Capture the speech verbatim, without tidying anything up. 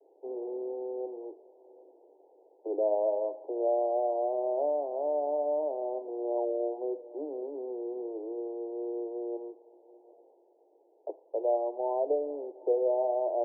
إلى قيام يوم الدين. السلام عليك يا